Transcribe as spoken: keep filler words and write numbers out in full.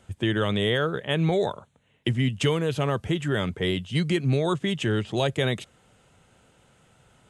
theater on the air, and more. If you join us on our Patreon page, you get more features like an ex-